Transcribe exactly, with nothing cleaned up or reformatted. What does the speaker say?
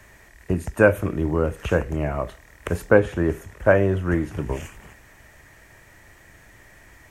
It's definitely worth checking out, especially if the pay is reasonable.